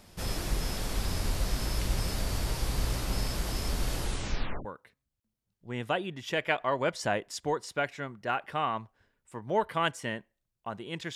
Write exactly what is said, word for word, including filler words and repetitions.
Work. We invite you to check out our website, sports spectrum dot com, for more content on the inter